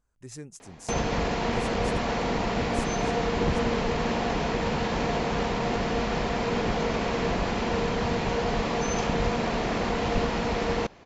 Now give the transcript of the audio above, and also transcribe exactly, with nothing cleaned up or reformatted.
This instance,